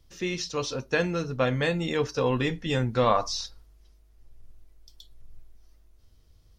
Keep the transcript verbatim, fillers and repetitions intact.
The feast was attended by many of the Olympian gods.